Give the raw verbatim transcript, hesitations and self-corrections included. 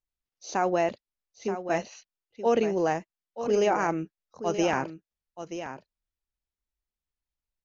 llawer, rhywbeth, o rywle, chwilio am, oddi ar, oddi ar.